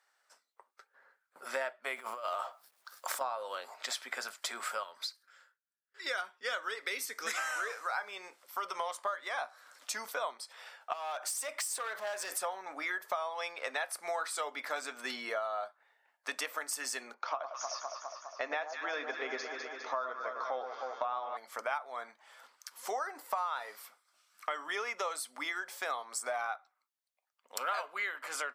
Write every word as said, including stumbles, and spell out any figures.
that big of a following just because of two films. Yeah, yeah, basically. I mean, for the most part, yeah. Two films. Uh, Six sort of has its own weird following, and that's more so because of the uh, the differences in the cuts. And that's really the biggest part of the cult following for that one. Four and five are really those weird films that... They're not weird because they're